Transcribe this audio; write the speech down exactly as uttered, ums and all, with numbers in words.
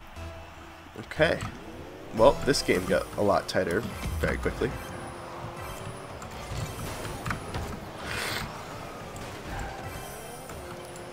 Okay. Well, this game got a lot tighter very quickly.